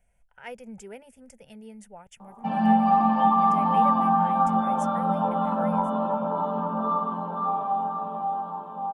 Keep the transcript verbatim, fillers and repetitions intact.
I didn't do anything to the Indians' watch more than look at it, and I made up my mind to rise early and hurry as